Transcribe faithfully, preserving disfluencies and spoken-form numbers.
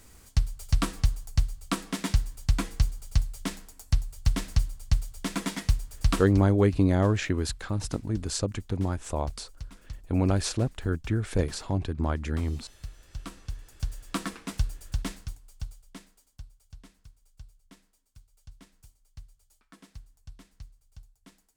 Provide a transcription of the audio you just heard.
During my waking hours, she was constantly the subject of my thoughts, and when I slept, her dear face haunted my dreams.